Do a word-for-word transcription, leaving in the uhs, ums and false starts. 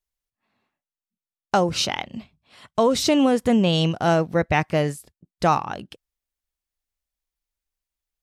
Ocean. Ocean was the name of Rebecca's dog.